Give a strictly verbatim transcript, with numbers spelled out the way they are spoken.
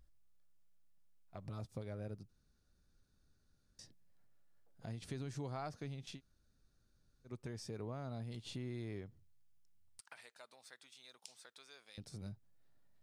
Abraço pra galera do... A gente fez um churrasco, a gente... No terceiro ano, a gente... arrecadou um certo dinheiro com certos eventos, né?